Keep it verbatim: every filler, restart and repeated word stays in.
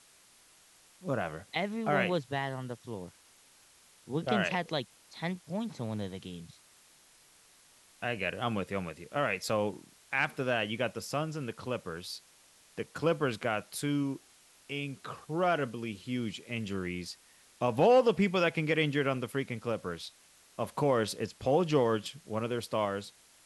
Whatever. Everyone right. was bad on the floor. Wiggins right. had like ten points in one of the games. I get it. I'm with you. I'm with you. All right. So after that, you got the Suns and the Clippers. The Clippers got two incredibly huge injuries. Of all the people that can get injured on the freaking Clippers, of course, it's Paul George, one of their stars,